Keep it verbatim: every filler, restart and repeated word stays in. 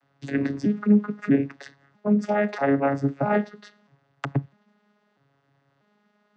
sind sie klug gepflegt und sei teilweise veraltet.